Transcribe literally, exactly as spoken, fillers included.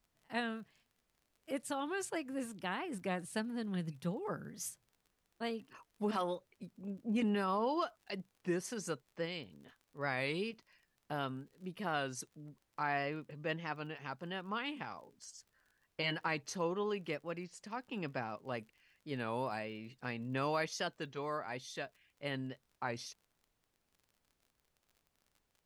um, it's almost like this guy's got something with doors. Like, well, you know, this is a thing, right? Um, because I've been having it happen at my house, and I totally get what he's talking about. Like, you know, I I know I shut the door. I shut and I. Sh-